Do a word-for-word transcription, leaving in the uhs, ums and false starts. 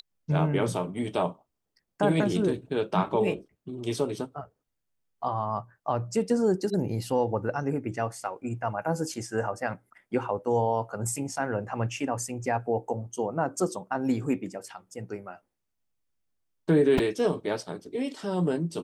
啊，比较嗯，少遇到，因为你这但但是个打工，因为嗯你说你说，呃啊啊，就就是就是你说我的案例会比较少遇到嘛，但是其实好像有好多可能新山人他们去到新加坡工作，那这种案例会比较常见，对吗？对对对，这种比较常见，因为他们怎